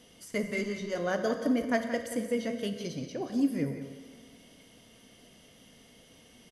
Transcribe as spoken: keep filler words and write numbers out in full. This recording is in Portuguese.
cerveja gelada, a outra metade bebe cerveja quente, gente. É horrível.